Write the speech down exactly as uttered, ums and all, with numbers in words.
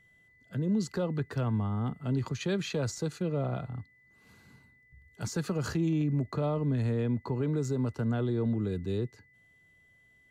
אני מוזכר בכמה, אני חושב שהספר ה... הספר הכי מוכר מהם, קוראים לזה מתנה ליום הולדת.